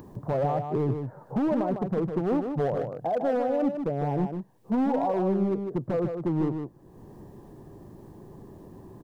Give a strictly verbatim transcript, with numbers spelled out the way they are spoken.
playoffs is, who am I supposed to root for? As a Rams fan, who are we supposed to root